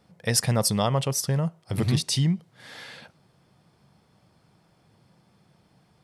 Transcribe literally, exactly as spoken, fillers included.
Er ist kein Nationalmannschaftstrainer, wirklich mhm. Team.